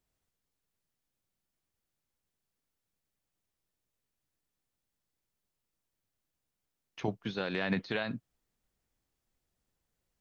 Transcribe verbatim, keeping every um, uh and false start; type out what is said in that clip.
Çok güzel yani tren